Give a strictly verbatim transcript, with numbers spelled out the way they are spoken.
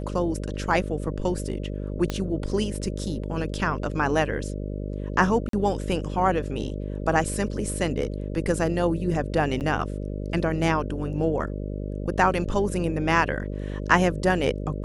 enclosed a trifle for postage, which you will please to keep on account of my letters. I hope you won't think hard of me, but I simply send it because I know you have done enough and are now doing more. Without imposing in the matter, I have done it